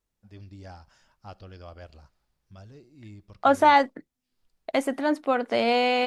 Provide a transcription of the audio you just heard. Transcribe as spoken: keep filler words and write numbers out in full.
de un día a Toledo a verla, ¿vale? Y O porque sea, ese transporte